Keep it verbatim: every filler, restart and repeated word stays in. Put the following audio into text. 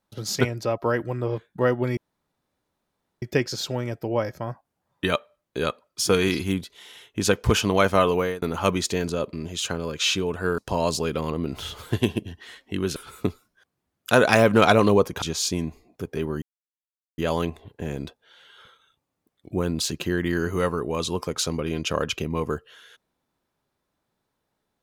stands up right when the right when he he takes a swing at the wife, huh? Yep, yep. So he, he he's like pushing the wife out of the way, and then the hubby stands up and he's trying to like shield her paws laid on him, and he, he was. I, I have no, I don't know what the just seen that they were yelling, and when security or whoever it was, it looked like somebody in charge came over.